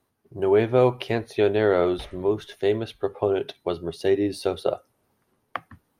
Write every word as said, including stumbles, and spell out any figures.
Nuevo Cancionero's most famous proponent was Mercedes Sosa.